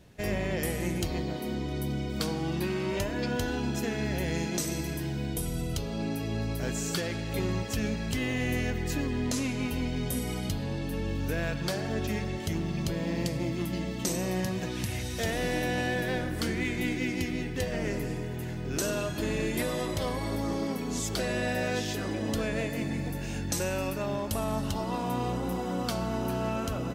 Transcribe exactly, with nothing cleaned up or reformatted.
A second to give to me that magic you make, and every day love me your own special way, melt all my heart.